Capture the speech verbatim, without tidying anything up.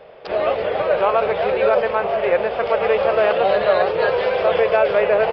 डलरको खेती गर्ने मान्छेले हेर्न सक्छ कति रहेछ ल हेर्नुहोस् सबै दाजुभाइ